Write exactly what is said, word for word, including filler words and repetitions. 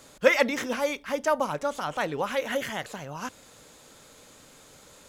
เฮ้ยอันนี้คือให้ให้เจ้าบ่าวเจ้าสาวใส่หรือว่าให้ให้แขกใส่วะ